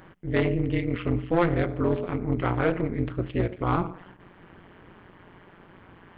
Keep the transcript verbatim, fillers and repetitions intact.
Wer hingegen schon vorher bloß an Unterhaltung interessiert war,